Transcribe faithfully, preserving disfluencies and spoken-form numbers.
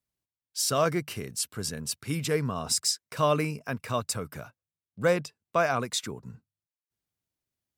Saga Kids presents P J Masks, Carly and Kartoka. Read by Alex Jordan.